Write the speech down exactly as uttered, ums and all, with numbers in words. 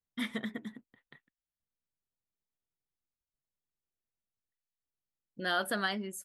Nossa, mas isso